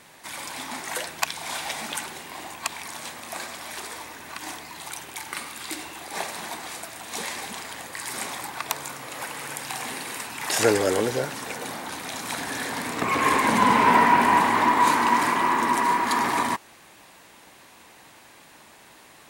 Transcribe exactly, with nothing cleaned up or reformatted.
Tus animalones, ¿eh?